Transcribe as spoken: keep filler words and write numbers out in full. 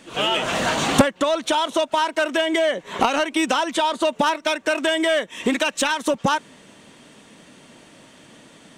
petrol चार सौ पार कर देंगे, अरहर की दाल चार सौ पार कर कर देंगे, इनका चार सौ पार